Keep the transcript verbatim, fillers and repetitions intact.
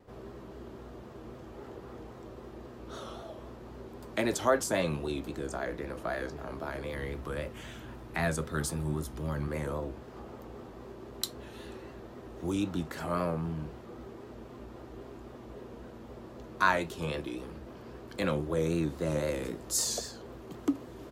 And it's hard saying we because I identify as non-binary, but as a person who was born male, we become eye candy in a way that